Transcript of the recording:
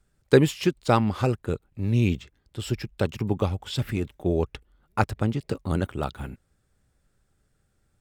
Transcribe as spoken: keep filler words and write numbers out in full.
تمِس چھِ ژم ہلکہٕ نیٖج تہٕ سُہ چھُ تجربہٕ گاہُک سفید کوٹھ، اتھٕ پنجہِ تہٕ عٲنکہٕ لاگان۔